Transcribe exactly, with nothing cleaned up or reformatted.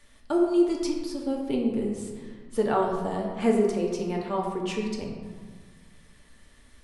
"Only the tips of her fingers," said Arthur, hesitating and half retreating.